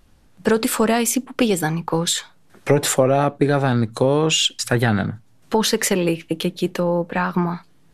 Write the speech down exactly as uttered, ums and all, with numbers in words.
Πρώτη φορά εσύ που πήγες δανεικός? Πρώτη φορά πήγα δανεικός στα Γιάννενα. Πώς εξελίχθηκε εκεί το πράγμα?